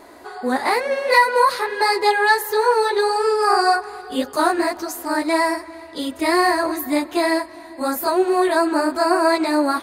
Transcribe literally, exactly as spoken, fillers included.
وأن محمد رسول الله. إقامة الصلاة، إيتاء الزكاة، وصوم رمضان